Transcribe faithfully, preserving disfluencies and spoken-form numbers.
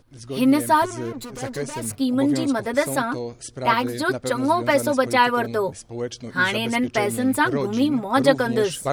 हिन साल जुदा-जुदा स्कीमुनि जी मदद सां टैक्स जो चङो पैसो बचाए वरितो। हाणे इन्हनि पैसनि सां घुमी मौज कंदुसि।